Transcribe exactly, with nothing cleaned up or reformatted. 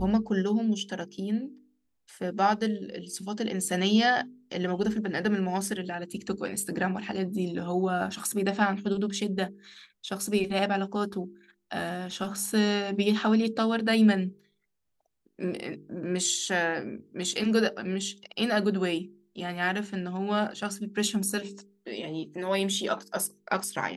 هما كلهم مشتركين في بعض ال- الصفات الإنسانية اللي موجودة في البني آدم المعاصر اللي على تيك توك وإنستجرام والحاجات دي، اللي هو شخص بيدافع عن حدوده بشدة، شخص بيراقب علاقاته، آه شخص بيحاول يتطور دايما، م- مش مش in good مش in a good way، يعني عارف ان هو شخص بيبريش himself، يعني ان هو يمشي أك- أس- اسرع يعني.